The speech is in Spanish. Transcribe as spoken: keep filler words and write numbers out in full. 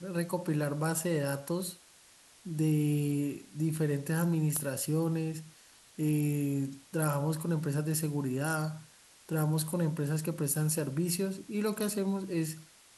recopilar base de datos de diferentes administraciones, eh, trabajamos con empresas de seguridad, trabajamos con empresas que prestan servicios y lo que hacemos es